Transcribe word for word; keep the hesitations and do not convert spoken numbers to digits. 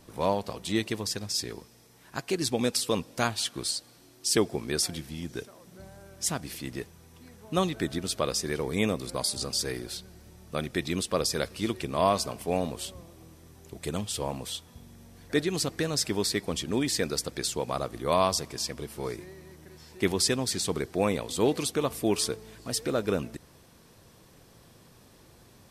Volta ao dia que você nasceu. Aqueles momentos fantásticos, seu começo de vida. Sabe, filha, não lhe pedimos para ser heroína dos nossos anseios. Não lhe pedimos para ser aquilo que nós não fomos, o que não somos. Pedimos apenas que você continue sendo esta pessoa maravilhosa que sempre foi. Que você não se sobreponha aos outros pela força, mas pela grandeza.